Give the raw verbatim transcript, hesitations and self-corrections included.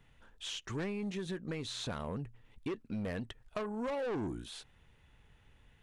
Strange as it may sound, it meant a rose.